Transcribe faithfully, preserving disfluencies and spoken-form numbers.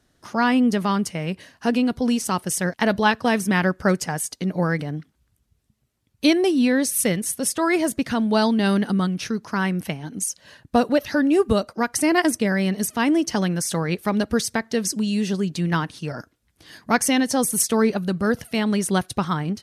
crying Devontae hugging a police officer at a Black Lives Matter protest in Oregon. In the years since, the story has become well known among true crime fans. But with her new book, Roxana Asgharian is finally telling the story from the perspectives we usually do not hear. Roxana tells the story of the birth families left behind,